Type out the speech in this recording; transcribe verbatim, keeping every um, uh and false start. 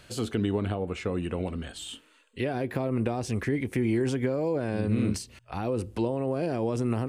This is going to be one hell of a show you don't want to miss. Yeah, I caught him in Dawson Creek a few years ago, and mm-hmm. I was blown away. I wasn't